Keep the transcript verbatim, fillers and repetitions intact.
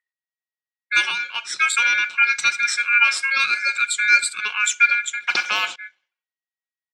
Nach einem Abschluss einer Polytechnischen Oberschule erhält er zunächst eine Ausbildung zum Fotograf.